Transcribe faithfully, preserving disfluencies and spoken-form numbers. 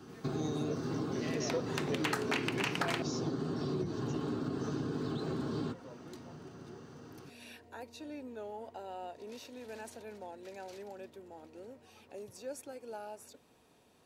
Actually, no. Uh, initially, when I started modeling, I only wanted to model, and it's just like last